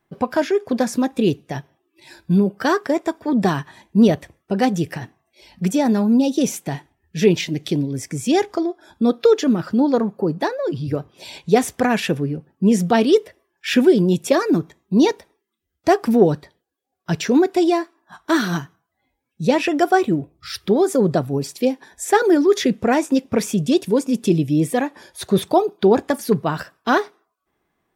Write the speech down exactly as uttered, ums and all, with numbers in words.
Покажи, куда смотреть-то. Ну как это куда? Нет, погоди-ка. Где она у меня есть-то? Женщина кинулась к зеркалу, но тут же махнула рукой. Да ну ее. Я спрашиваю, не сборит? Швы не тянут? Нет? Так вот. О чем это я? Ага. Я же говорю, что за удовольствие. Самый лучший праздник просидеть возле телевизора с куском торта в зубах, а?